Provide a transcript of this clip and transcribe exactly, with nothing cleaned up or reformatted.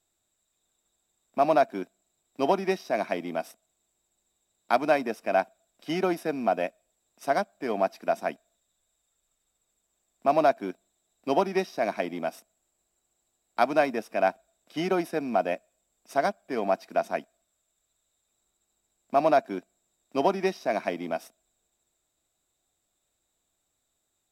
まもなく上り列車が入ります。危ないですから黄色い線まで下がってお待ちください。まもなく上り列車が入ります。危ないですから黄色い線まで下がってお待ちください。まもなく上り列車が入ります。